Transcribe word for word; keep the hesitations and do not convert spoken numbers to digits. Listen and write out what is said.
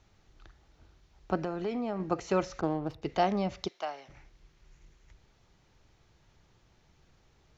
подавление боксерского воспитания в китае